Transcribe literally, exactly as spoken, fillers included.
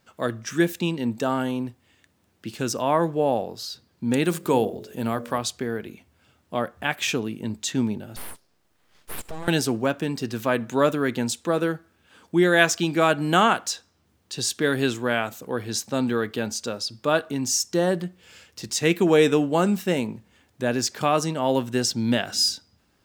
are drifting and dying because our walls, made of gold in our prosperity, are actually entombing us. Thorn is a weapon to divide brother against brother. We are asking God not to spare his wrath or his thunder against us, but instead to take away the one thing that is causing all of this mess,